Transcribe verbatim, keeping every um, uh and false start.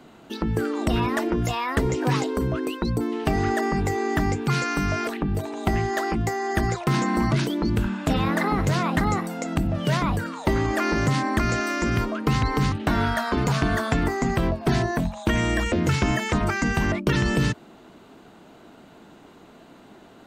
Down, down, right.